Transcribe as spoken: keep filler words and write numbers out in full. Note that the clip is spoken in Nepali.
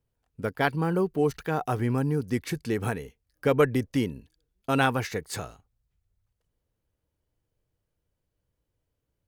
द काठमाडौँ पोस्टका अभिमन्यु दीक्षितले भने, कबड्डी तिन अनावश्यक छ।